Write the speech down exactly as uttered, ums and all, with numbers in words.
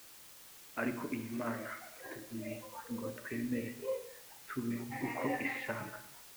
ariko iyi Mana yatubwiye ngo twemere tube uko ishaka.